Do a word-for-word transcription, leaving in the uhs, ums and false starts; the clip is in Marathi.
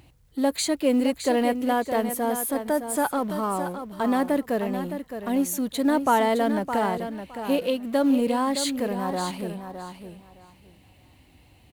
लक्ष केंद्रित करण्यातला त्यांचा सततचा अभाव, अनादर करणे आणि सूचना पाळायला नकार हे एकदम निराश करणारं आहे.